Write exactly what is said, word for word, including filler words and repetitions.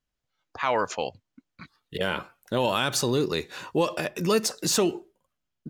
powerful. Yeah. Oh, absolutely. Well, let's, so